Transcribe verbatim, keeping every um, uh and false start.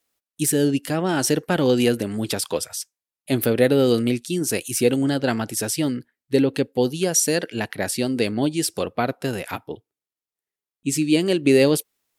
y se dedicaba a hacer parodias de muchas cosas. En febrero de dos mil quince hicieron una dramatización de lo que podía ser la creación de emojis por parte de Apple. Y si bien el video es